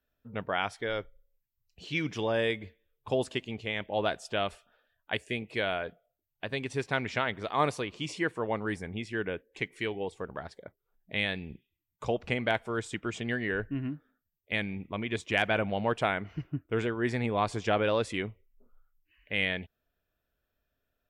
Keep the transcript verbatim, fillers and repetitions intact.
Nebraska. Huge leg, Cole's kicking camp, all that stuff. I think uh, I think it's his time to shine because, honestly, he's here for one reason. He's here to kick field goals for Nebraska. And Culp came back for his super senior year. Mm-hmm. And let me just jab at him one more time. There's a reason he lost his job at L S U. And